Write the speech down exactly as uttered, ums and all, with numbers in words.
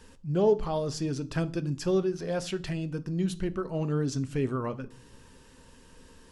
No policy is attempted until it is ascertained that the newspaper owner is in favor of it.